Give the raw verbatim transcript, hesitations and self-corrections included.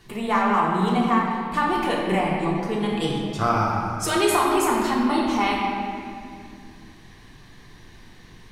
กริยาเหล่านี้นะคะทำให้เกิดแรงยกขึ้นนั่นเองใช่ส่วนที่สองที่สำคัญไม่แพ้